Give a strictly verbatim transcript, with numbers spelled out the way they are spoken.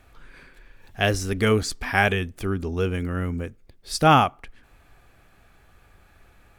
As the ghost padded through the living room, it stopped